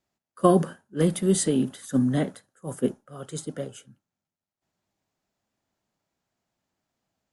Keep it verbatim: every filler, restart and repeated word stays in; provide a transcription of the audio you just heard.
Cobb later received some net profit participation.